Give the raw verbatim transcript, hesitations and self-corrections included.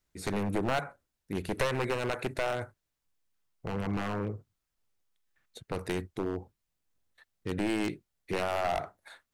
di Senin Jumat ya kita yang megang anak kita, mau nggak mau seperti itu. Jadi ya